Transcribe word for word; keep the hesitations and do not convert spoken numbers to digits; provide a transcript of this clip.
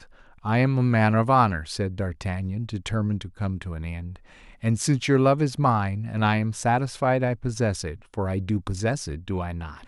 I am a man of honor, said D'Artagnan, determined to come to an end. And since your love is mine, and I am satisfied I possess it, for I do possess it, do I not?